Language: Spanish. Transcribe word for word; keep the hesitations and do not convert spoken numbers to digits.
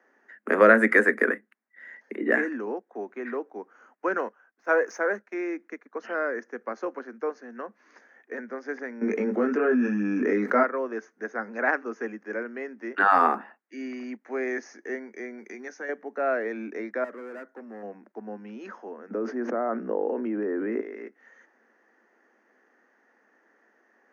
Mejor así que se quede. Y Qué ya. loco, qué loco. Bueno, ¿sabe- ¿sabes qué, qué, qué cosa este, pasó? Pues entonces, ¿no? Entonces en- encuentro el, el carro des- desangrándose literalmente. No. Y pues en, en, en esa época el, el carro era como, como mi hijo. Entonces, ah, no, mi bebé.